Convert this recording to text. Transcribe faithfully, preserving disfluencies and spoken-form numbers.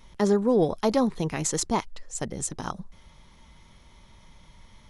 "As a rule, I don't think I suspect," said Isabel.